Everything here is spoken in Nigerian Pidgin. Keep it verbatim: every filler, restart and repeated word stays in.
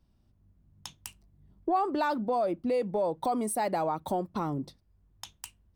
one black boy play ball come inside our compound.